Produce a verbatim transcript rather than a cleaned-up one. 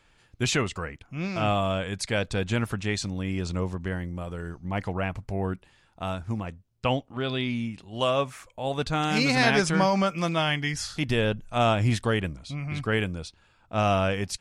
This show is great. Mm. Uh, it's got uh, Jennifer Jason Leigh as an overbearing mother, Michael Rappaport, uh, whom I don't really love all the time. He as an had actor. His moment in the nineties. He did. Uh, he's great in this. Mm-hmm. He's great in this. Uh, it's